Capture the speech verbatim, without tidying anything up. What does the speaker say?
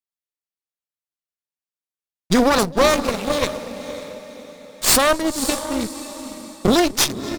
You want to wear your hair. Some even get the bleaching.